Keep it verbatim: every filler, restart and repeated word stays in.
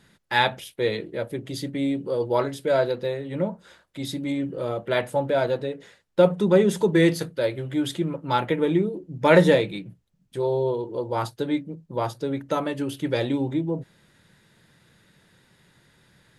Apps पे या फिर किसी भी वॉलेट्स पे आ जाते हैं, यू नो किसी भी प्लेटफॉर्म पे आ जाते हैं, तब तू भाई उसको बेच सकता है, क्योंकि उसकी मार्केट वैल्यू बढ़ जाएगी। जो वास्तविक वास्तविकता में जो उसकी वैल्यू होगी वो